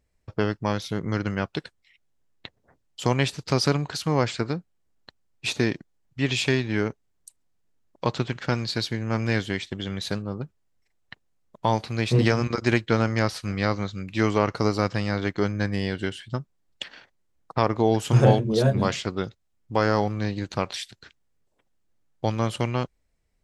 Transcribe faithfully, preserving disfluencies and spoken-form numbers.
Bebek mavisi mürdüm yaptık. Sonra işte tasarım kısmı başladı. İşte bir şey diyor, Atatürk Fen Lisesi bilmem ne yazıyor işte bizim lisenin adı. Altında Hı işte hı. yanında direkt dönem yazsın mı yazmasın mı diyoruz, arkada zaten yazacak, önüne niye yazıyoruz filan. Kargo olsun mu olmasın mı Yani başladı. Bayağı onunla ilgili tartıştık. Ondan sonra